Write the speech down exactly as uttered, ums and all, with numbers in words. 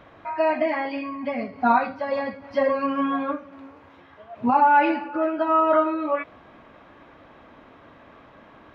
കടലിന്റെ താഴ്ചയച്ചൻ വായിക്കും തോറും